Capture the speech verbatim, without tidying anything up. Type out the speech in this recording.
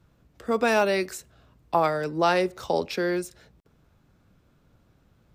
Probiotics are live cultures